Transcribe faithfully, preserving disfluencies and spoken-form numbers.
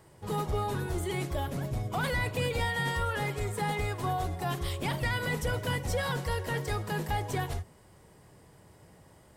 kupumzika. Ona kijana yule jinsi alivyoka, yana amechoka choka, kachoka kacha.